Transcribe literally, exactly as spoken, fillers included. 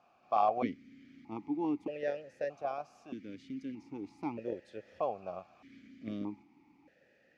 八位啊。不过中央三加四的新政策上路之后呢，嗯，